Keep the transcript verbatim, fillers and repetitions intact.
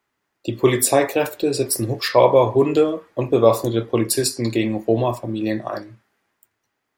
Die Polizeikräfte setzen Hubschrauber, Hunde und bewaffnete Polizisten gegen Roma-Familien ein.